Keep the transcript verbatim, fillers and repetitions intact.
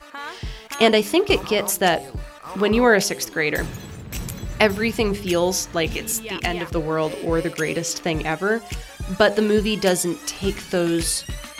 And I think it gets that when you are a sixth grader, everything feels like it's the end of the world or the greatest thing ever, but the movie doesn't take those